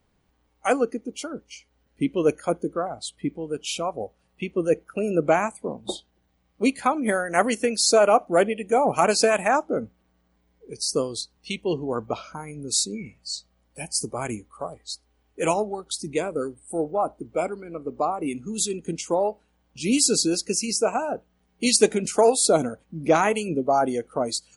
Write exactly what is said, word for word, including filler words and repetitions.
I look at the church. People that cut the grass, people that shovel, people that clean the bathrooms. We come here and everything's set up, ready to go. How does that happen? It's those people who are behind the scenes. That's the body of Christ. It all works together for what? The betterment of the body. And who's in control? Jesus is, because he's the head. He's the control center, guiding the body of Christ.